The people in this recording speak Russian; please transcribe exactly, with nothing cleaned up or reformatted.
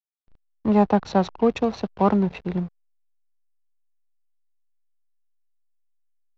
Я так соскучился. Порнофильм.